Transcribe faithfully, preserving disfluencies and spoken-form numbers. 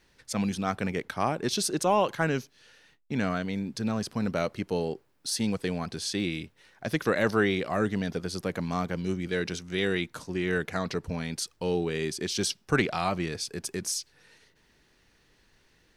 someone who's not going to get caught. It's just, it's all kind of, you know, I mean, Donelli's point about people seeing what they want to see. I think for every argument that this is like a MAGA movie, there are just very clear counterpoints always. It's just pretty obvious. It's, it's,